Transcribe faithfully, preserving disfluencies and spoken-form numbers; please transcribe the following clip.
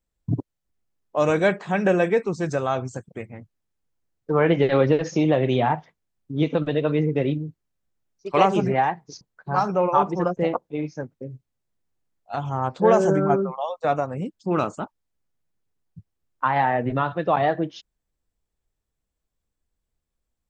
और अगर ठंड लगे तो उसे जला भी सकते हैं। तो बड़ी जबरदस्त चीज लग रही है यार। ये तो मैंने कभी ऐसे करी नहीं। ये क्या थोड़ा सा चीज है यार? हाँ, दिमाग खा दौड़ाओ भी थोड़ा सकते सा। हैं, पी भी सकते हैं। हाँ, थोड़ा सा दिमाग अम्म, दौड़ाओ, ज्यादा नहीं, थोड़ा सा। आया आया दिमाग में तो आया कुछ।